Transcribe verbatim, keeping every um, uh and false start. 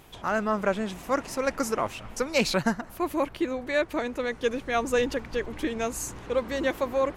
Ale mam wrażenie, że worki są lekko zdrowsze, są mniejsze. Faworki lubię. Pamiętam, jak kiedyś miałam zajęcia, gdzie uczyli nas robienia faworków.